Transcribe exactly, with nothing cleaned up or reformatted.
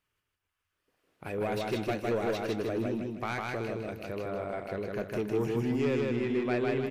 Aí eu acho que ele vai, eu acho que ele vai limpar aquela, aquela, aquela categoria ali, ele vai limpar.